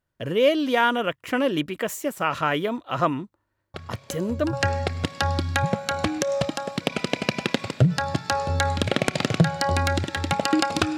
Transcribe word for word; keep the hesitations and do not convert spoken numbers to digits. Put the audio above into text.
रेल्यानरक्षणलिपिकस्य साहाय्यम् अहम् अत्यन्तं